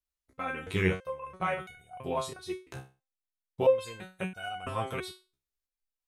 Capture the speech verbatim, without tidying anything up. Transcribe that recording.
päädyin kirjoittamaan päiväkirjaa vuosia sitten. Huomasin, että elämän hankalissa